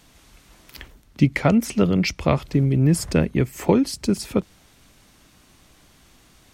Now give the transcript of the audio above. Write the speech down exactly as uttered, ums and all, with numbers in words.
Die Kanzlerin sprach dem Minister ihr vollstes Vertrauen zu.